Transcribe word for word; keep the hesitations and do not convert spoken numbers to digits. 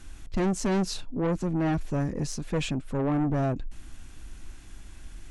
Ten cents worth of naphtha is sufficient for one bed.